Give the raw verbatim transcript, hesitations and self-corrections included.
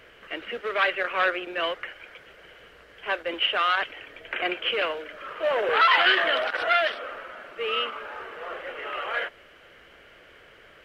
and Supervisor Harvey Milk have been shot and killed. Oh, Jesus Christ! The